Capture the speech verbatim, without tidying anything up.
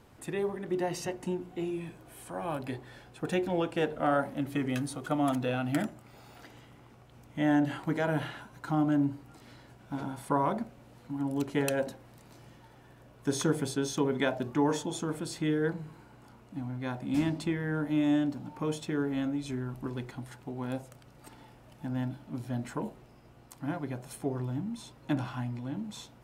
Today we're going to be dissecting a frog. So we're taking a look at our amphibians, so come on down here. And we got a, a common uh, frog. We're going to look at the surfaces. So we've got the dorsal surface here, and we've got the anterior end and the posterior end. These you're really comfortable with. And then ventral. All right, we got the forelimbs and the hind limbs.